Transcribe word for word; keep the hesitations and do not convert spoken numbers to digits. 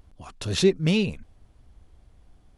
What does it mean?